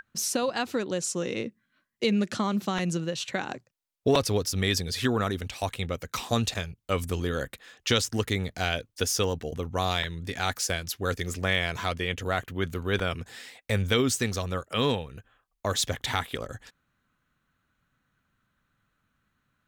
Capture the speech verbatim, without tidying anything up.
so effortlessly in the confines of this track. Well, that's what's amazing is here we're not even talking about the content of the lyric, just looking at the syllable, the rhyme, the accents, where things land, how they interact with the rhythm. And those things on their own are spectacular.